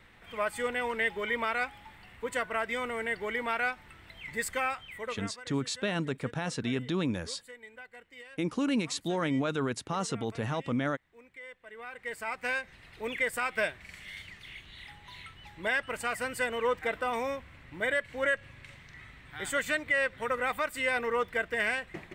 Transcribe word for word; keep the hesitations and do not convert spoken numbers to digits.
वासियों ने उन्हें गोली मारा, कुछ अपराधियों ने उन्हें गोली मारा, to expand the capacity of doing this, including exploring whether it's possible to help America. उनके परिवार के साथ है, उनके साथ है। मैं प्रशासन से अनुरोध करता हूं, मेरे पूरे एसोसिएशन के फोटोग्राफर्स ये अनुरोध करते हैं